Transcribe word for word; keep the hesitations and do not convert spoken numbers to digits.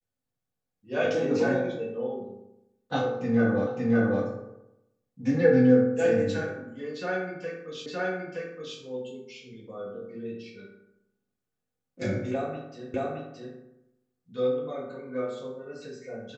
Ya Dur geçen ben gün ne oldu? ha, dinliyorum abi, Ha? dinliyorum abi. Dinliyorum, dinliyorum. Ya Seni dinliyorum. geçen geçen gün tek baş geçen gün tek başıma oturmuşum bir barda bira içiyorum. Evet. Biram bitti. Biram bitti. Döndüm arkamı garsonlara sesleneceğim.